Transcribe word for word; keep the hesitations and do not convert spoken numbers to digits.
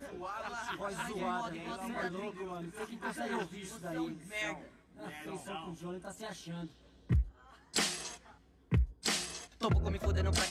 Voz zoada, hein? Tá louco, mano. Você que consegue ouvir isso daí. Merda. Atenção com o Johnny tá se achando. Tô pouco me fudendo pra